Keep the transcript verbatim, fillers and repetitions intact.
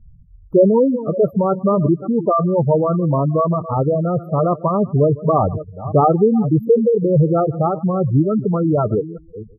કેનોઈ અકસ્માતમાં મૃત્યુ પામ્યો હોવાનું માનવામાં આવ્યાના સાડા પાંચ વર્ષ બાદ ડાર્વિન ડિસેમ્બર બે હજાર સાતમાં જીવંત મળી આવ્યો.